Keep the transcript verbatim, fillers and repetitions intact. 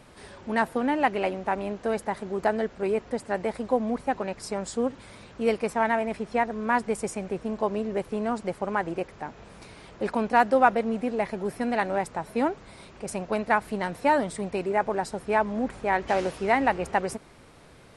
Una zona en la que el Ayuntamiento está ejecutando el proyecto estratégico Murcia Conexión Sur y del que se van a beneficiar más de sesenta y cinco mil vecinos de forma directa. El contrato va a permitir la ejecución de la nueva estación, que se encuentra financiado en su integridad por la sociedad Murcia Alta Velocidad, en la que está presente